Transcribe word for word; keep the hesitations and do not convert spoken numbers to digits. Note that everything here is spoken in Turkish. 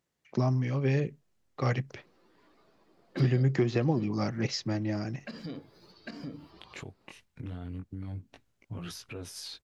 Saklanmıyor ve garip. Ölümü göze mi alıyorlar resmen yani? Çok yani bilmiyorum. Orası biraz